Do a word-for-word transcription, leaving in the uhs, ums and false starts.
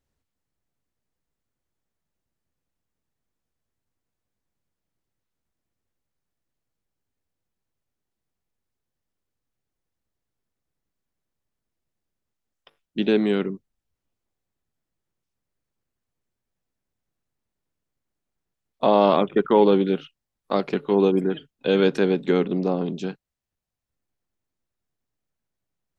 Bilemiyorum. Aa, A K K olabilir. A K K olabilir. Evet evet, gördüm daha önce.